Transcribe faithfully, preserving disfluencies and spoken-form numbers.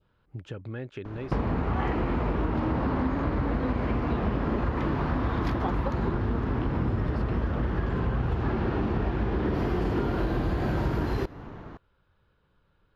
जब मैं चेन्नई से